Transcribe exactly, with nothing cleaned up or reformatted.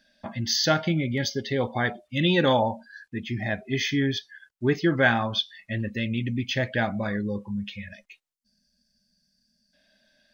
and sucking against the tailpipe any at all that you have issues with your valves and that they need to be checked out by your local mechanic.